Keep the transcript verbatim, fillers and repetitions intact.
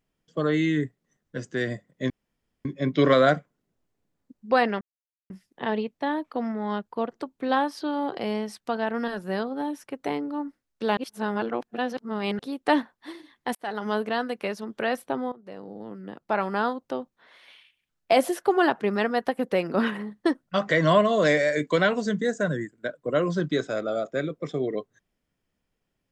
por ahí este, en, en tu radar? Bueno, ahorita como a corto plazo es pagar unas deudas que tengo. Planeando me ven quita hasta la más grande que es un préstamo de un, para un auto. Esa es como la primera meta que tengo. Ok, no, no, eh, con algo se empieza, David, la- con algo se empieza, la verdad, te lo por seguro.